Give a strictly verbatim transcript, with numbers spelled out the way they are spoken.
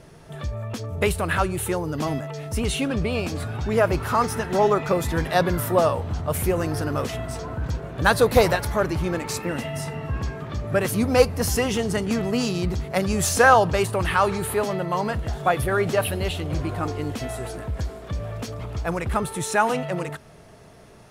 based on how you feel in the moment. See, as human beings, we have a constant roller coaster and ebb and flow of feelings and emotions. And that's okay, that's part of the human experience. But if you make decisions and you lead and you sell based on how you feel in the moment, by very definition, you become inconsistent. And when it comes to selling and when it